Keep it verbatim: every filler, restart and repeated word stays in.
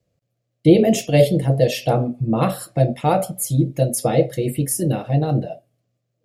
Dementsprechend hat der Stamm -mach beim Partizip dann zwei Präfixe nacheinander.